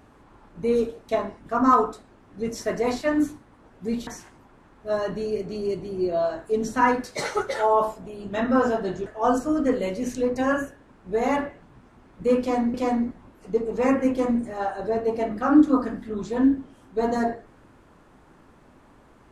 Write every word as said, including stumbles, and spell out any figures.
they can come out with suggestions which uh, the, the, the uh, insight of the members of the jury. Also the legislators, where they can, can where they can uh, where they can come to a conclusion whether